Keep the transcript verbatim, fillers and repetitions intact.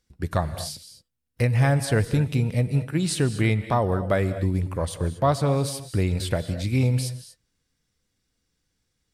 becomes. Enhance your thinking and increase your brain power by doing crossword puzzles, playing strategy games,